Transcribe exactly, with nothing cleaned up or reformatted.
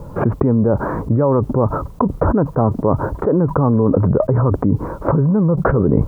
ꯁꯤꯁꯇꯦꯝꯗ ꯌꯥꯎꯔꯛꯄ ꯀꯨꯞꯊꯅ ꯇꯥꯛꯄ ꯆꯠꯅ ꯀꯥꯡꯂꯣꯟ ꯑꯗꯨꯗ ꯑꯩꯍꯥꯛꯇꯤ ꯐꯖꯅ ꯉꯛꯈ꯭ꯔꯕꯅꯤ꯫